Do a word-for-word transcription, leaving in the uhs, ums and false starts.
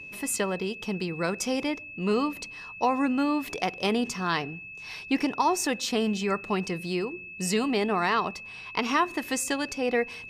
Facility can be rotated, moved, or removed at any time. You can also change your point of view, zoom in or out, and have the facilitator